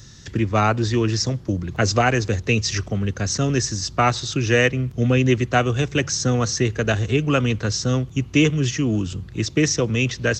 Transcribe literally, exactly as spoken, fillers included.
privados e hoje são públicos. As várias vertentes de comunicação nesses espaços sugerem uma inevitável reflexão acerca da regulamentação e termos de uso, especialmente das